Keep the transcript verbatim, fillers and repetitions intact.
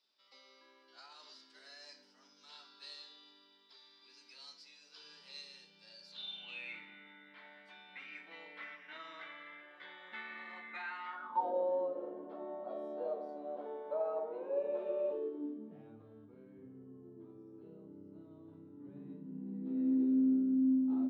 I was dragged from my bed with a gun to the head. That's no way to be woken up. I poured myself some coffee and I baked myself some bread. I